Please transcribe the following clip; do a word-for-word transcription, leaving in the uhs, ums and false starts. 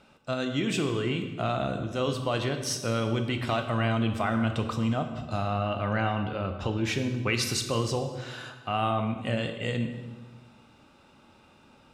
Uh, usually, uh, those budgets uh, would be cut around environmental cleanup, uh, around uh, pollution, waste disposal, um, and, and